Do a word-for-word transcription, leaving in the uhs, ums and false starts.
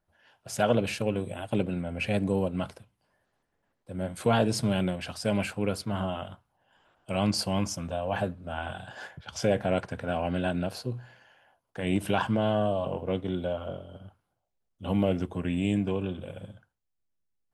بس اغلب الشغل يعني اغلب المشاهد جوه المكتب. تمام. في واحد اسمه يعني شخصيه مشهوره اسمها ران سوانسون، ده واحد مع شخصيه كاركتر كده هو عاملها لنفسه، كيف لحمه وراجل، آه، اللي هم الذكوريين دول،